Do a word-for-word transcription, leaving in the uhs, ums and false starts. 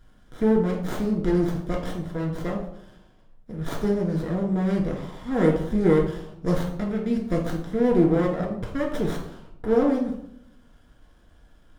Phil might see Billy's affection for himself. There was still in his own mind a horrid fear lest underneath that security were an unconscious, growing